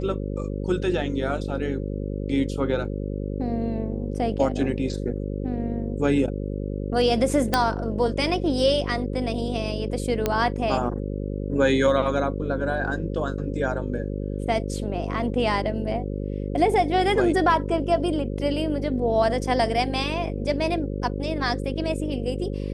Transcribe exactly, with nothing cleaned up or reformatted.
मतलब खुलते जाएंगे यार सारे गेट्स वगैरह हम्म सही कह रहे हो अपॉर्चुनिटीज के। हम्म वही है। वही है, दिस इज द बोलते हैं ना कि ये अंत नहीं है, ये तो शुरुआत है। हाँ वही, और अगर आपको लग रहा है अंत, तो अंत ही आरंभ है। सच में अंत ही आरंभ है। मतलब सच में बताए, वही तुमसे बात करके अभी लिटरली मुझे बहुत अच्छा लग रहा है। मैं जब मैंने अपने दिमाग से कि मैं ऐसी हिल गई थी,